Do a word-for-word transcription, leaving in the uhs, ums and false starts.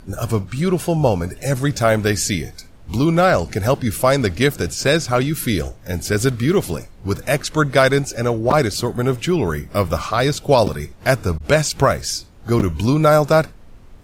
of a beautiful moment every time they see it. Blue Nile can help you find the gift that says how you feel and says it beautifully, with expert guidance and a wide assortment of jewelry of the highest quality at the best price. Go to Blue Nile dot com.